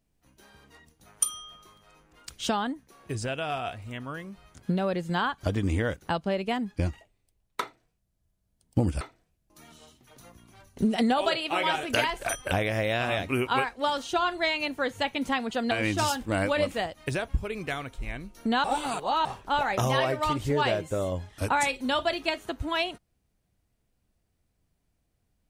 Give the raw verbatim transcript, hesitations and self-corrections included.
Sean? Is that a hammering? No, it is not. I didn't hear it. I'll play it again. Yeah. One more time. N- nobody oh, even I wants to it. guess? I, I, I, I, I, All right. Well, Sean rang in for a second time, which I'm not. I mean, Sean, right, what well, is it? Is that putting down a can? No. Oh. Oh. All right. Oh, now you're I wrong can hear twice. That, though. All right. Nobody gets the point.